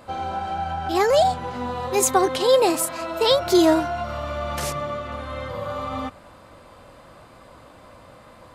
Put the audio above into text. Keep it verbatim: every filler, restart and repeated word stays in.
Really? Miss Volcanus, thank you.